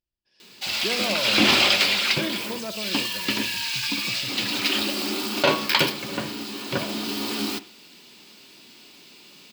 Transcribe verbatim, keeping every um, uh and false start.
Genau. fünfhundert Euro.